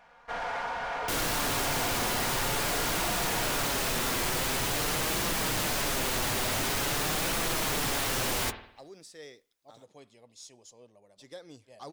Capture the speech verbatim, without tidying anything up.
I wouldn't say... Not to the point that you're going to be suicidal or whatever. Do you get me? Yeah. I